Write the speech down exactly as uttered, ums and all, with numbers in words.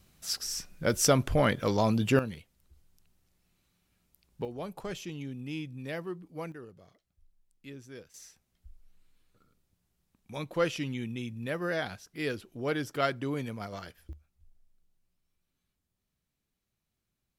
at some point along the journey. But one question you need never wonder about is this. One question you need never ask is, what is God doing in my life?